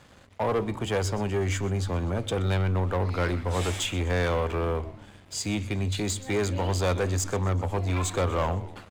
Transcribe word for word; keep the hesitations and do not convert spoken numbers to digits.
और अभी कुछ ऐसा मुझे इशू नहीं समझ में, चलने में नो डाउट गाड़ी बहुत अच्छी है और सीट के नीचे स्पेस बहुत ज़्यादा है जिसका मैं बहुत यूज़ कर रहा हूँ।